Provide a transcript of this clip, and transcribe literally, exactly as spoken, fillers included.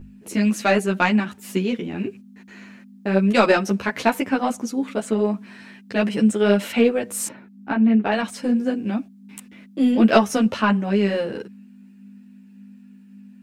beziehungsweise Weihnachtsserien. Ähm, ja, wir haben so ein paar Klassiker rausgesucht, was so, glaube ich, unsere Favorites an den Weihnachtsfilmen sind, ne? Mhm. Und auch so ein paar neue